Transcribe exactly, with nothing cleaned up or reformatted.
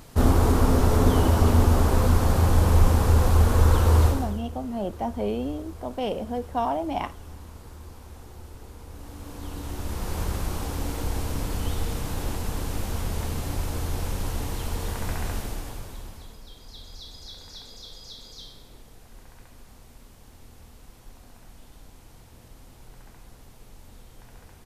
Nhưng mà nghe câu này ta thấy có vẻ hơi khó đấy mẹ ạ.